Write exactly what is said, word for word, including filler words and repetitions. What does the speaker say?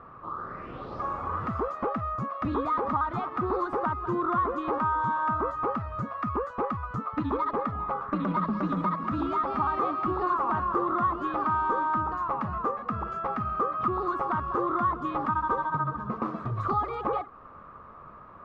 पिया घरे खुश तू रही हा पिया पिया पिया पिया घरे खुश तू रही हा खुश तू रही हा छोड़ी के